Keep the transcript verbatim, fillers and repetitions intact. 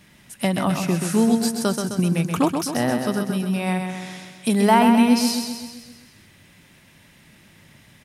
En als je voelt dat het niet meer klopt, hè, of dat het niet meer in lijn is,